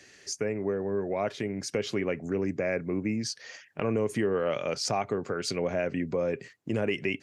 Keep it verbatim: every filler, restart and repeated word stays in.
thing where we're watching, especially like really bad movies. I don't know if you're a, a soccer person or what have you, but you know, they, they